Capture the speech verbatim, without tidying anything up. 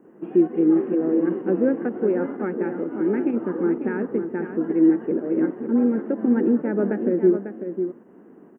tíz gramnak kilója. A zöld szója fajtától függ, megint csak van száz és százhúsz gramnak kilója. Ami most szokon van, inkább a befőzni.